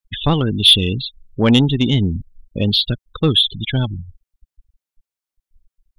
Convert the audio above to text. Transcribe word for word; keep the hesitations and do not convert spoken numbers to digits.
He followed the chaise, went into the inn, and stuck close to the traveller.